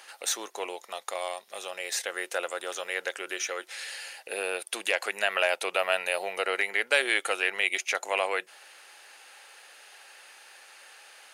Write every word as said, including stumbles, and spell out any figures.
a szurkolóknak a, azon észrevétele, vagy azon érdeklődése, hogy ö, tudják, hogy nem lehet oda menni a Hungaroringre, de ők azért mégiscsak valahogy